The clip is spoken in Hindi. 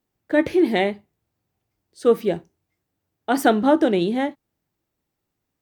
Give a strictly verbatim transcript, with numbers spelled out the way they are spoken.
कठिन है। सोफिया, असंभव तो नहीं है?